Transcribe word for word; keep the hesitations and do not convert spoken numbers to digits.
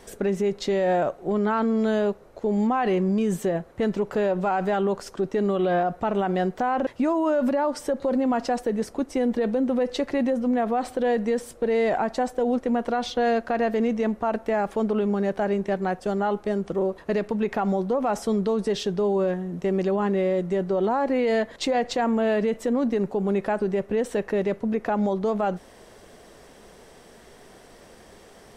unsprezece, un an cu mare miză, pentru că va avea loc scrutinul parlamentar. Eu vreau să pornim această discuție întrebându-vă ce credeți dumneavoastră despre această ultimă tranșă care a venit din partea Fondului Monetar Internațional pentru Republica Moldova. Sunt douăzeci și două de milioane de dolari, ceea ce am reținut din comunicatul de presă că Republica Moldova